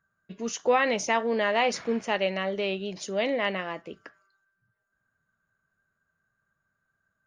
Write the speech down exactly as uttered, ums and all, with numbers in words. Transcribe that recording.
Gipuzkoan ezaguna da hezkuntzaren alde egin zuen lanagatik.